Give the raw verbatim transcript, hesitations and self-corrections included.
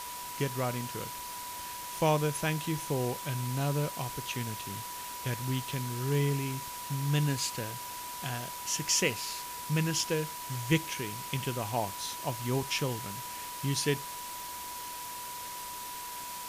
get right into it. Father, thank you for another opportunity that we can really minister uh, success, minister victory into the hearts of your children. You said,